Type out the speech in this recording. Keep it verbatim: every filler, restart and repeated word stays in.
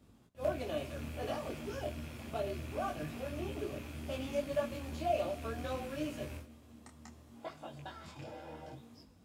organizer. Now, that was good, but his brothers were mean to him, and he ended up in jail for no reason. That was bad.